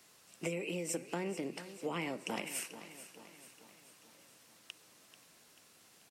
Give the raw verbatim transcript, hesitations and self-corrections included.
There is abundant wildlife.